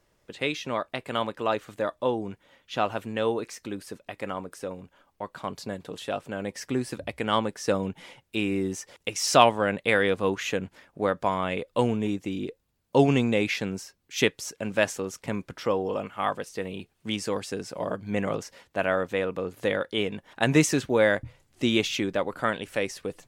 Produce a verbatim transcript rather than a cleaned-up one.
habitation or economic life of their own shall have no exclusive economic zone or continental shelf. Now, an exclusive economic zone is a sovereign area of ocean whereby only the owning nations' ships and vessels can patrol and harvest any resources or minerals that are available therein. And this is where the issue that we're currently faced with